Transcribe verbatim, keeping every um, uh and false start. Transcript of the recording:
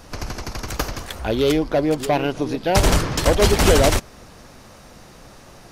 Ahí hay un camión para resucitar. Otro de izquierda.